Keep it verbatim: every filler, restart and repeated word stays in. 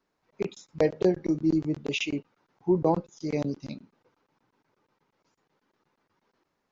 It's better to be with the sheep, who don't say anything.